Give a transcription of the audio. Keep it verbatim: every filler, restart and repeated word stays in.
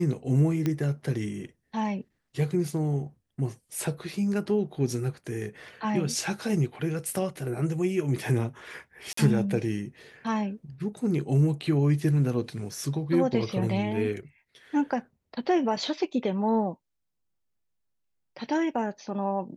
への思い入れであったり、はい。逆にその、もう作品がどうこうじゃなくて、要ははい。社会にこれが伝わったら何でもいいよみたいな人であったうん。り、はい。どこに重きを置いてるんだろうっていうのもすごくよそうですくわかるんよね。で、なんか、例えば書籍でも、例えばその